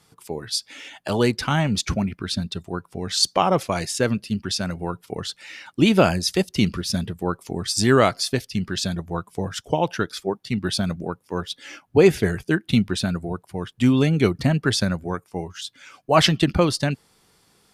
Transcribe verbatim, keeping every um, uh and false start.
workforce. L A Times, twenty percent of workforce. Spotify, seventeen percent of workforce. Levi's, fifteen percent of workforce. Xerox, fifteen percent of workforce. Qualtrics, fourteen percent of workforce. Wayfair, thirteen percent of workforce. Duolingo, ten percent of workforce. Washington Post, ten percent.